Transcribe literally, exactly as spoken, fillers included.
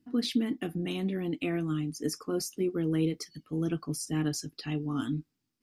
The establishment of Mandarin Airlines is closely related to the political status of Taiwan.